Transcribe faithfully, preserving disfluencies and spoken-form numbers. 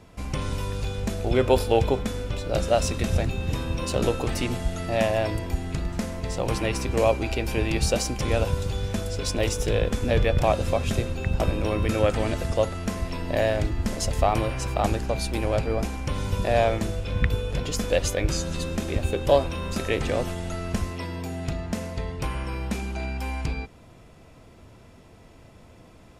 But we're both local, so that's that's a good thing. It's our local team. Um, it's always nice to grow up. We came through the youth system together, so it's nice to now be a part of the first team, having known we know everyone at the club. Um, it's a family, it's a family club, so we know everyone. Um, and just the best things, just being a footballer, it's a great job.